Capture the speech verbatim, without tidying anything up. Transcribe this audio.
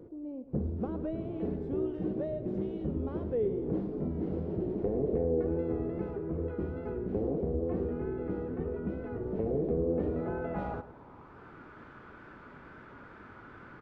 My baby, true little baby, she's my baby.